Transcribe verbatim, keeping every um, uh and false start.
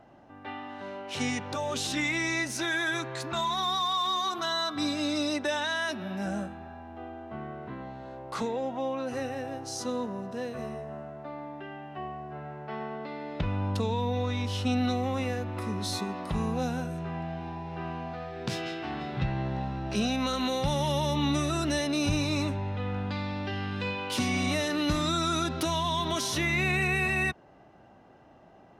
ひとしずくの涙がこぼれそうで、遠い日の約束は今も胸に消えぬともし